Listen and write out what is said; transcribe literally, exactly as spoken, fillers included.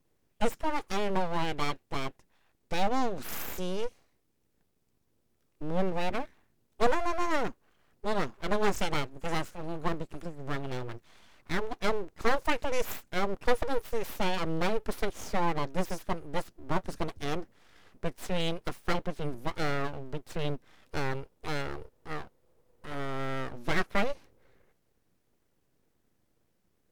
It's gonna end the way that, that they will see Moon Rider. Oh, no, no, no, no. No, no, I don't want to say that because that's going to be completely wrong on that one. I'm, I'm confidently, I'm confidently say I'm ninety percent sure that this is going, this book is going to end between a fight between, uh, between, um, uh, uh, uh, Valkyrie